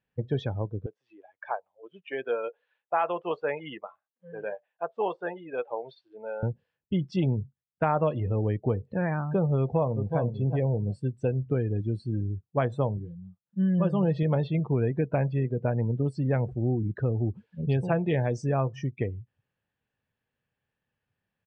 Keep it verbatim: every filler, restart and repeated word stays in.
就小豪哥哥自己来看，我就觉得大家都做生意嘛，嗯、对不对？那做生意的同时呢，毕竟大家都以和为贵，对啊。更何况你看，今天我们是针对的就是外送员，嗯，外送员其实蛮辛苦的，一个单接一个单，你们都是一样服务于客户，你的餐点还是要去给。